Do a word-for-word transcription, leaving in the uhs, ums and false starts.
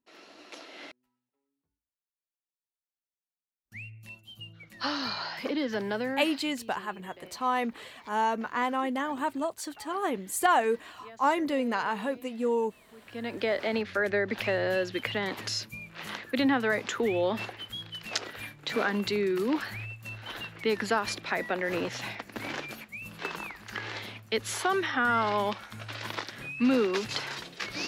It is another ages, but I haven't had the time, um, and I now have lots of time. So I'm doing that. I hope that you're... We couldn't get any further because we couldn't... We didn't have the right tool to undo the exhaust pipe underneath. It somehow moved